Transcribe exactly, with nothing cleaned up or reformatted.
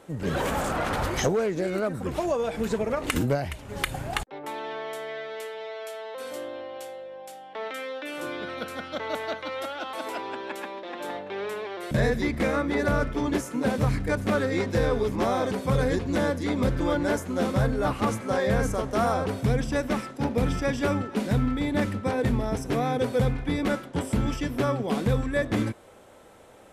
حوايج ربي القوة حوايج برا باهي هذه كاميرا تونسنا ضحكة فرهيدة وظهرت فرهتنا ديما تونسنا ملا حصلة يا ستار برشا ضحك وبرشا جو لمينا كبار مع صغار بربي ما تقصوش الضو على ولادي